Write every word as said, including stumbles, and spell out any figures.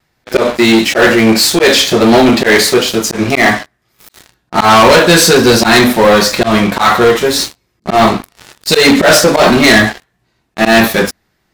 up the charging switch to the momentary switch that's in here. Uh, what this is designed for is killing cockroaches. Um, so you press the button here, and if it's